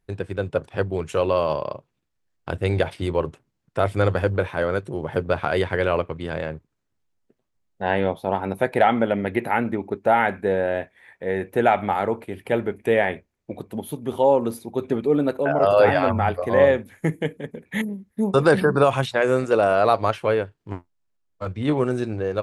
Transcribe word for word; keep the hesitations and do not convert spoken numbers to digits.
انت في ده انت بتحبه وان شاء الله هتنجح فيه برضه. انت عارف ان انا بحب الحيوانات وبحب ح- اي حاجه ليها علاقه بيها يعني. ايوه بصراحه انا فاكر يا عم لما جيت عندي وكنت قاعد آه، آه، تلعب مع روكي الكلب بتاعي، وكنت مبسوط بيه خالص، وكنت بتقول انك اول مره اه يا تتعامل مع عم اه. الكلاب. تصدق الكلب ده وحشني، عايز انزل العب معاه شويه. ما تجيبه وننزل